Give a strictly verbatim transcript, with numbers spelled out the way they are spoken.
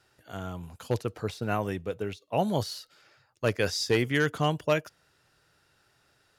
um, cult of personality, but there's almost like a savior complex